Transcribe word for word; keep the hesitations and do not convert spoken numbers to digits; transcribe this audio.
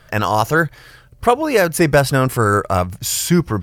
an author. Probably, I would say, best known for a super